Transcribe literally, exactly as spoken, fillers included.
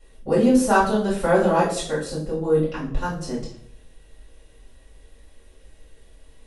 William sat on the further outskirts of the wood and panted.